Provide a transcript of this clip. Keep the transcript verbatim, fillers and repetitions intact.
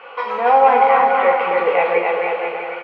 No one has certainty every every every.